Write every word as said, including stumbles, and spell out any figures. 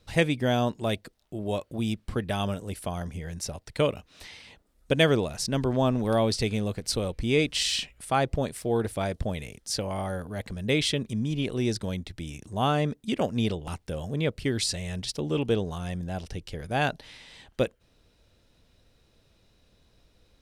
heavy ground like what we predominantly farm here in South Dakota. But nevertheless, number one, we're always taking a look at soil pH, five point four to five point eight. So our recommendation immediately is going to be lime. You don't need a lot, though. When you have pure sand, just a little bit of lime, and that'll take care of that. But